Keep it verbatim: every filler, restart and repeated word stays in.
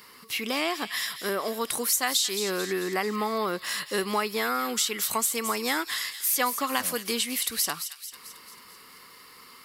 Euh, on retrouve ça chez euh, l'allemand euh, euh, moyen ou chez le français moyen. C'est encore la faute des Juifs, tout ça.